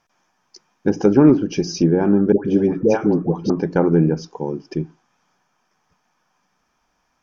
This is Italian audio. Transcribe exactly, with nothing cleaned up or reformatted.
Le stagioni successive hanno invece evidenziato un costante calo degli ascolti.